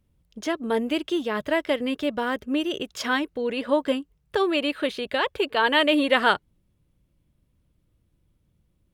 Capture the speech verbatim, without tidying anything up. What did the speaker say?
जब मंदिर की यात्रा करने के बाद मेरी इच्छाएं पूरी हो गईं तो मेरी खुशी का ठिकाना नहीं रहा।